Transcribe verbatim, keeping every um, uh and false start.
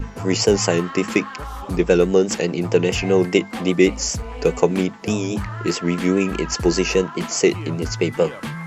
recent scientific developments and international de- debates, the committee is reviewing its position, it said in its paper.